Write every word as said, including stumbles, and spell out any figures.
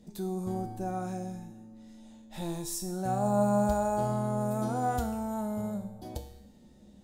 तू होता है है सिला